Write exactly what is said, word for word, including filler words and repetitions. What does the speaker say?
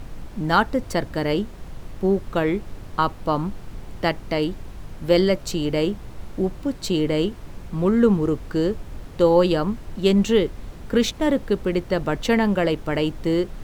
நாட்டுச் சர்க்கரை, பூக்கள், அப்பம், தட்டை, வெல்லச்சீடை, உப்புச்சீடை, முள்ளு முறுக்கு, தோயம் என்று கிருஷ்ணருக்கு பிடித்த பட்சணங்களைப் படைத்து.